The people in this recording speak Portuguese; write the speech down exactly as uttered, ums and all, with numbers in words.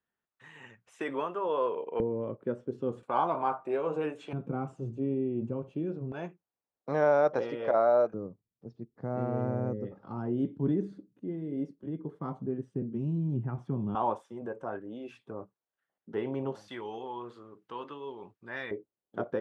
Segundo o o que as pessoas falam, Mateus ele tinha traços de de autismo, né. Ah, tá Eh explicado, tá explicado. eh, aí por isso que explica o fato dele ser bem racional, assim, detalhista, bem minucioso, todo, né, até